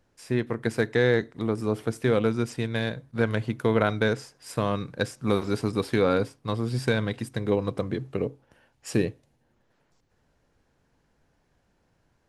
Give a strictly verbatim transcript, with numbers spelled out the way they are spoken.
Sí, porque sé que los dos festivales de cine de México grandes son es- los de esas dos ciudades. No sé si C D M X tenga uno también, pero sí.